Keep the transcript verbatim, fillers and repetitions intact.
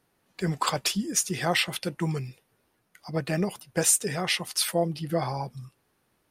Demokratie ist die Herrschaft der Dummen, aber dennoch die beste Herrschaftsform, die wir haben.